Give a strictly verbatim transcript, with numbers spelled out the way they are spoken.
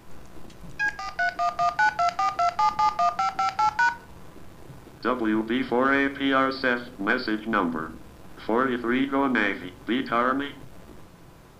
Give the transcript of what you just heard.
W B four A P R S E F message number forty-three Go Navy. Beat Army.